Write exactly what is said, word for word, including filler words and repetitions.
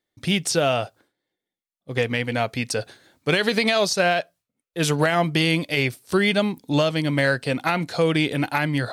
pizza. Okay, maybe not pizza, but everything else that is around being a freedom-loving American. I'm Cody, and I'm your